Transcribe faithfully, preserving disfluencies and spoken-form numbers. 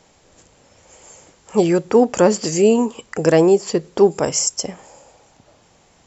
ютуб раздвинь границы тупости